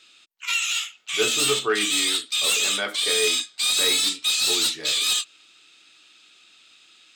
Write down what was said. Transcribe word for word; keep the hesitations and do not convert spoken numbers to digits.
This is a preview of M F K Baby Blue Jay.